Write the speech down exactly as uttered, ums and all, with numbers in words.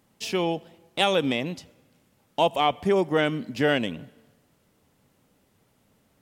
essential element of our pilgrim journey.